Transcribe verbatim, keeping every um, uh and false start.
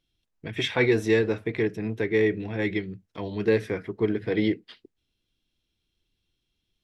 مفيش حاجة زيادة، فكرة إن أنت جايب مهاجم أو مدافع في كل فريق